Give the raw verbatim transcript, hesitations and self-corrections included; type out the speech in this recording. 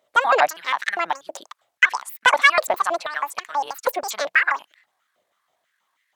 Then on you have Chroma U T. Obvious, but with how expensive materials and qualities distribution and power.